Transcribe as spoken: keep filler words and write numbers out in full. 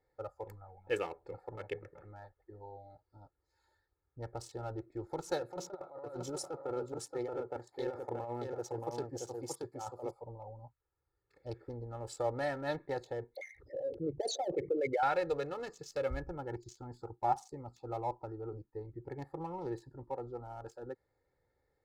la Formula uno. Esatto, la Formula anche uno per me è più... Eh, mi appassiona di più. Forse, forse la parola giusta per, per spiegare perché la Formula uno è forse più sofisticata la Formula uno. E quindi non lo so, a me, a me piace, eh, mi piace anche quelle gare dove non necessariamente magari ci sono i sorpassi, ma c'è la lotta a livello di tempi, perché in Formula uno devi sempre un po' ragionare, sai, le